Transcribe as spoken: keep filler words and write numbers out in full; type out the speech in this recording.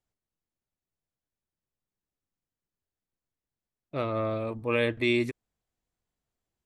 Eh, boleh di